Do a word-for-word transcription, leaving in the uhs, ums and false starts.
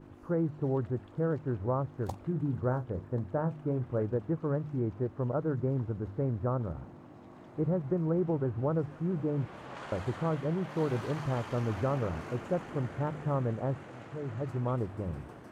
praise towards its characters roster, two D graphics and fast gameplay that differentiates it from other games of the same genre. It has been labeled as one of few games to cause any sort of impact on the genre, except from Capcom and S N K hegemonic games.